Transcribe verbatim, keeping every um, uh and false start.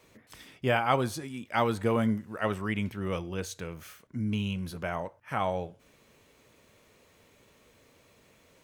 Yeah, I was I was going I was reading through a list of memes about how